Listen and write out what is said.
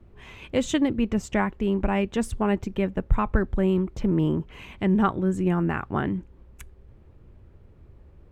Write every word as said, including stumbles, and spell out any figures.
It shouldn't be distracting, but I just wanted to give the proper blame to me and not Lizzie on that one.